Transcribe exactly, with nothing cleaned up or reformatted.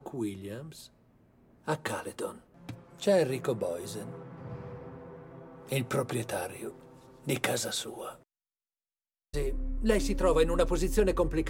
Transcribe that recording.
Williams a Caledon c'è Enrico Boysen, il proprietario di casa sua. Lei si trova in una posizione complicata.